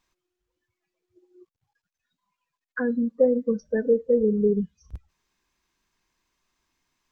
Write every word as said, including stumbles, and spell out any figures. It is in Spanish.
Habita en Costa Rica y Honduras.